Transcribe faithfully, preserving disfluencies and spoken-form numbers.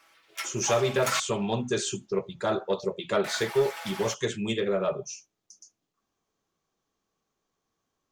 Sus hábitats son montes subtropical o tropical seco y bosques muy degradados.